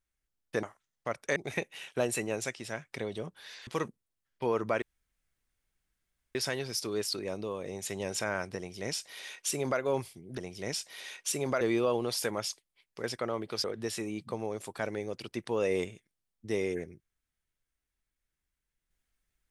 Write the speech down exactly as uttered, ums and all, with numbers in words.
de la, parte- la enseñanza quizá, creo yo. Por, por varios años estuve estudiando enseñanza del inglés, sin embargo, del inglés, sin embargo, debido a unos temas pues económicos, decidí como enfocarme en otro tipo de, de